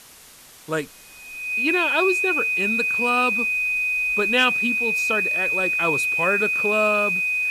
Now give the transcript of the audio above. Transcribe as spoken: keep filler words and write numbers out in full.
Like, you know, I was never in the club, but now people start to act like I was part of the club.